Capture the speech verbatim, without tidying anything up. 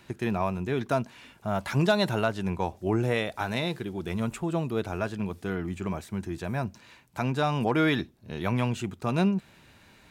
들이 나왔는데요. 일단 당장에 달라지는 거 올해 안에 그리고 내년 초 정도에 달라지는 것들 위주로 말씀을 드리자면 당장 월요일 영영 시부터는